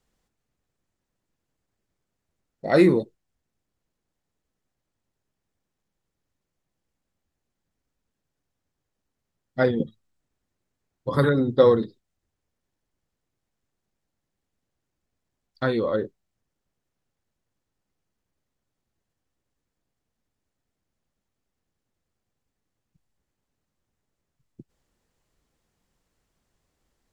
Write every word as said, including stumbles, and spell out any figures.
ايوه. ايوه، واخد الدوري. ايوه ايوه.